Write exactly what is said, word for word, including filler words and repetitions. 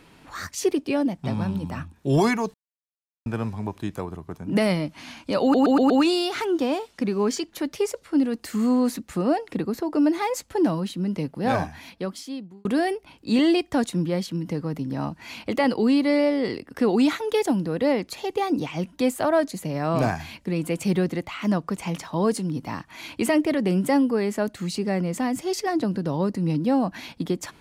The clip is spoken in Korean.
확실히 뛰어났다고 음. 합니다. 오이로 만드는 방법도 있다고 들었거든요. 네, 오, 오, 오이 한 개, 그리고 식초 티스푼으로 두 스푼, 그리고 소금은 한 스푼 넣으시면 되고요. 네. 역시 물은 일 리터 준비하시면 되거든요. 일단 오이를 그 오이 한 개 정도를 최대한 얇게 썰어주세요. 네. 그리고 이제 재료들을 다 넣고 잘 저어줍니다. 이 상태로 냉장고에서 두 시간에서 한 세 시간 정도 넣어두면요, 이게